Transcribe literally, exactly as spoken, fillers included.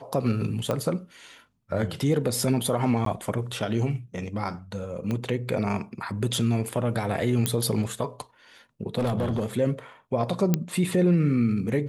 من المسلسل آه، مم. كتير، بس انا بصراحه ما اتفرجتش عليهم يعني. بعد آه، مترك انا ما حبيتش ان انا اتفرج على اي مسلسل مشتق، وطلع برضو مم. افلام. واعتقد في فيلم ريج